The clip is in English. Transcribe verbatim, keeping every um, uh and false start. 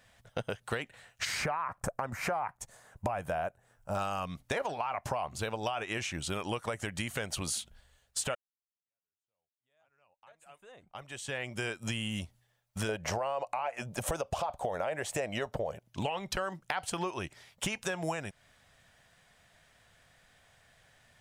Great. Shocked. I'm shocked by that. Um, they have a lot of problems. They have a lot of issues, and it looked like their defense was starting. Yeah, I don't know. That's I'm, the thing. I'm just saying the the the drama I, for the popcorn. I understand your point. Long term, absolutely. Keep them winning.